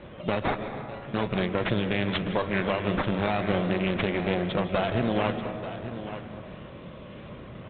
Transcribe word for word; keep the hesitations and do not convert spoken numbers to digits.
That's an opening. That's an advantage that the Buccaneers offense can have, and they need to take advantage of that. Hit the left.